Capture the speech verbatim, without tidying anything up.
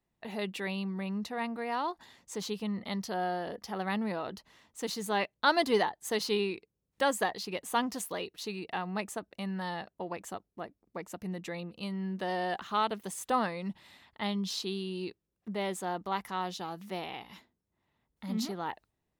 her dream ring ter'angreal so she can enter Tel'aran'rhiod. So she's like, I'm going to do that. So she does that. She gets sung to sleep. She um, wakes up in the, or wakes up, like, wakes up in the dream in the heart of the stone, and she, there's a Black Ajah there. And mm-hmm. she, like,